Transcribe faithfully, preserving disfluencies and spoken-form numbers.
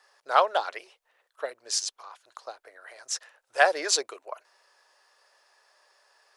"Now, Noddy," cried Missus Boffin, clapping her hands, "that is a good one."